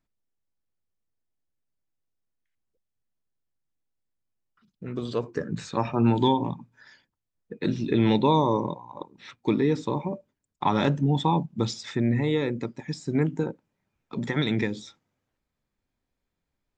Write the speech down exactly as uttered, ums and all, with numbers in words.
بالظبط. يعني الصراحة الموضوع الموضوع في الكلية الصراحة، على قد ما هو صعب، بس في النهاية انت بتحس ان انت بتعمل انجاز.